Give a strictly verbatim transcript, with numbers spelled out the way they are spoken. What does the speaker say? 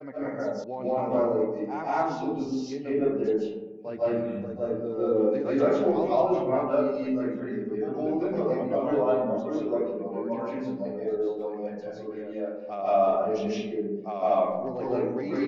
Democrats won by the absolute inability. Like, like, like the, the electoral college wound up being like pretty, if you look at like the underlying numbers, like the voting margins in like Illinois, Pennsylvania, uh, and Michigan, um, were like raising